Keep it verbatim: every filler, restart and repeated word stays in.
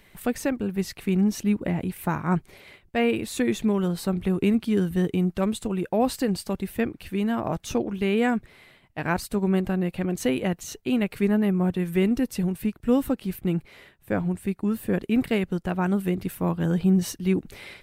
For eksempel hvis kvindens liv er i fare. Bag søgsmålet, som blev indgivet ved en domstol i Austin, står de fem kvinder og to læger. Af retsdokumenterne kan man se, at en af kvinderne måtte vente, til hun fik blodforgiftning, før hun fik udført indgrebet, der var nødvendigt for at redde hendes liv.